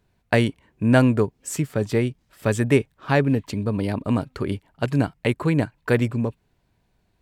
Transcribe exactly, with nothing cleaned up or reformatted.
ꯑꯩ ꯅꯪꯗꯣ ꯁꯤ ꯐꯖꯩ ꯐꯖꯗꯦ ꯍꯥꯏꯕꯅꯆꯤꯡꯕ ꯃꯌꯥꯝ ꯑꯃ ꯊꯣꯛꯏ ꯑꯗꯨꯅ ꯑꯩꯈꯣꯏꯅ ꯀꯔꯤꯒꯨꯝꯕ